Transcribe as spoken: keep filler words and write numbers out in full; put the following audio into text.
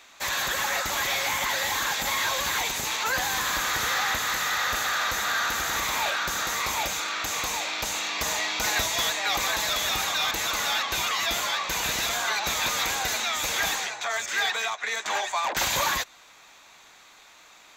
Turn table up, play it over.